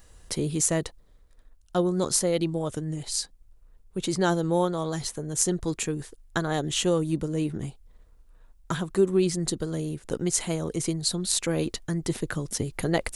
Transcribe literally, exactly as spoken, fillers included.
T, he said, I will not say any more than this, which is neither more nor less than the simple truth, and I am sure you believe me. I have good reason to believe that Miss Hale is in some strait and difficulty connected